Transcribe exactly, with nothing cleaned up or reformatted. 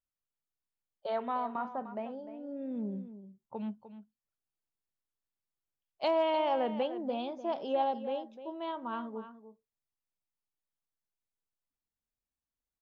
É uma massa bem. Como... É, ela é bem densa e ela é bem, tipo, meio amargo.